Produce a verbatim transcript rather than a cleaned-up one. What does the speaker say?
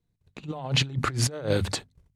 largely preserved